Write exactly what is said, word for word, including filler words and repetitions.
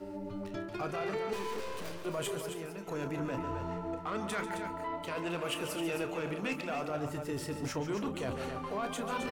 Adalet kendini başkasının yerine koyabilme. Ancak kendini başkasının yerine koyabilmekle adaleti tesis etmiş oluyorduk ya. O açıdan